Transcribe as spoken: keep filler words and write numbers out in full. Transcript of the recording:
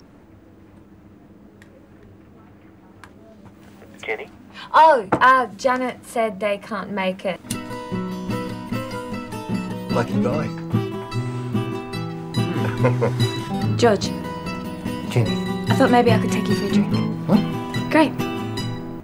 Jenny? Oh, uh, Janet said they can't make it. Lucky guy. George. Jenny. I thought maybe I could take you for a drink. What? Great.